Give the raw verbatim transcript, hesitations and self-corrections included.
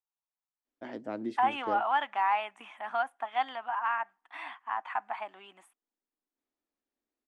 عادي، ما عنديش مشكلة. ايوه وارجع عادي. هو استغل بقى، قعد قعد حبه حلوين.